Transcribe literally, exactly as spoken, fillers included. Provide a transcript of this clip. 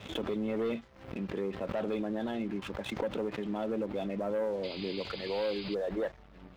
eso que nieve entre esta tarde y mañana incluso casi cuatro veces más de lo que ha nevado, de lo que nevó el día de ayer.